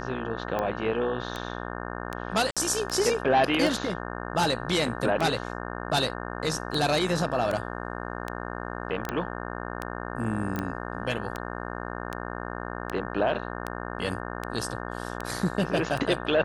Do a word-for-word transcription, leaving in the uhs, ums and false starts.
los caballeros... Vale, sí, sí, sí, sí. Templarios. Vale, bien, te... vale, vale. Es la raíz de esa palabra. Templo. Mm, verbo. Templar. Bien, listo. Templar.